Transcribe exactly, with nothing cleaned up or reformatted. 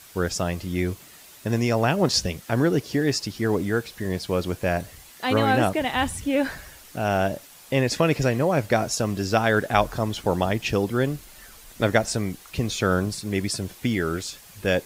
were assigned to you. And then the allowance thing. I'm really curious to hear what your experience was with that. I know, I was going to ask you. Uh, and it's funny because I know I've got some desired outcomes for my children. I've got some concerns and maybe some fears that